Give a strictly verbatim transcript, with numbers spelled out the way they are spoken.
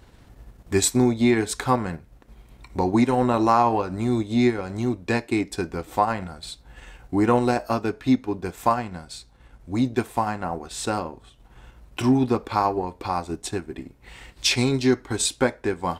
This new year is coming, but we don't allow a new year, a new decade to define us. We don't let other people define us. We define ourselves through the power of positivity. Change your perspective on